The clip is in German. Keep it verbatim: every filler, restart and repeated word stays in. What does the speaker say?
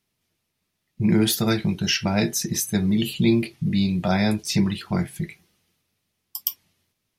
In Österreich und der Schweiz ist der Milchling wie in Bayern ziemlich häufig.